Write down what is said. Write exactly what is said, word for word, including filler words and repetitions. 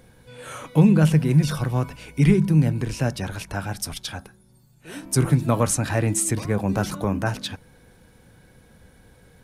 Өн галаг энэл хорвоод ирээдүйн амьдралаа жаргалтайгаар зурчаад зүрхэнд ногоорсон хайрын цэцэрлэгээ гундаалахгүй ундаалчаад